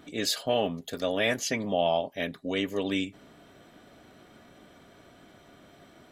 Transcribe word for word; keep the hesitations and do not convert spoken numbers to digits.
is home to the Lansing Mall and Waverly